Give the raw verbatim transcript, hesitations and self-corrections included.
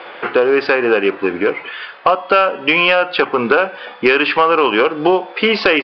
vesaireler yapılabiliyor. Hatta dünya çapında yarışmalar oluyor. Bu pi sayısı